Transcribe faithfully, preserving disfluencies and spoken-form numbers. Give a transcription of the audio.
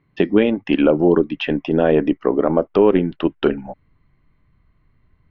seguenti il lavoro di centinaia di programmatori in tutto il mondo.